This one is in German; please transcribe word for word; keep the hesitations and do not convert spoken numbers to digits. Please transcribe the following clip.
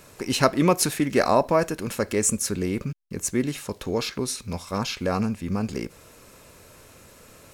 Ich habe immer zu viel gearbeitet und vergessen zu leben. Jetzt will ich vor Torschluss noch rasch lernen, wie man lebt.